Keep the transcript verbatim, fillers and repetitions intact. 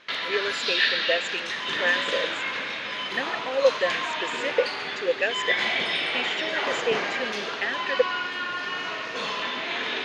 real estate investing classes. Not all of them specific to Augusta. Be sure to stay tuned after the